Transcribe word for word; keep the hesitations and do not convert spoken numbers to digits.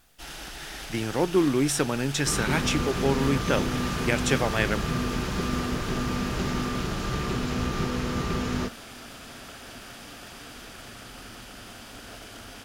Din rodul lui să mănânce săracii poporului tău, iar ce va mai rămâne?